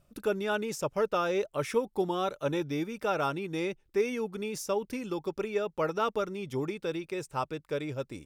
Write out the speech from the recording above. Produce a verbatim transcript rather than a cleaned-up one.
કન્યાની સફળતાએ અશોક કુમાર અને દેવિકા રાનીને તે યુગની સૌથી લોકપ્રિય પડદા પરની જોડી તરીકે સ્થાપિત કરી હતી.